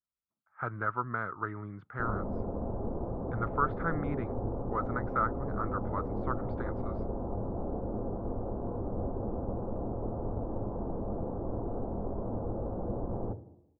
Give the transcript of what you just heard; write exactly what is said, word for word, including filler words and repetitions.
had never met Raylene's parents, and the first time meeting wasn't exactly under pleasant circumstances.